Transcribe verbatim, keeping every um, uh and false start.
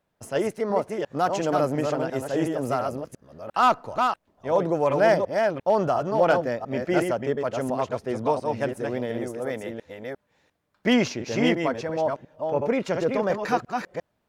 sa istim načinom razmišljanja i sa istom zaradom. Ako je odgovor ne, onda morate mi pisati, pa ćemo, ako ste iz Bosne i Hercegovine ili iz Slovenije, pišite mi, pa ćemo popričati o tome kako